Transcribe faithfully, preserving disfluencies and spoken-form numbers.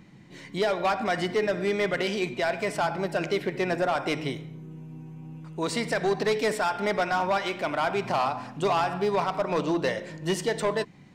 ये अवगात मस्जिद नबवी में बड़े ही इख्तियार के साथ में चलते फिरते नजर आते थे। उसी चबूतरे के साथ में बना हुआ एक कमरा भी था जो आज भी वहां पर मौजूद है, जिसके छोटे